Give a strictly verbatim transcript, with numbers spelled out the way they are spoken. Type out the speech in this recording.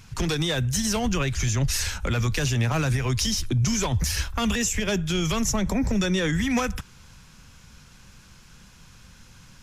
condamné à dix ans de réclusion. L'avocat général avait requis douze ans. Un Bressuiret de vingt-cinq ans condamné à huit mois de